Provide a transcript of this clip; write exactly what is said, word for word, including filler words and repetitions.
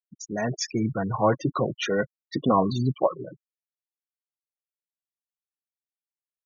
its Landscape and Horticulture Technology department.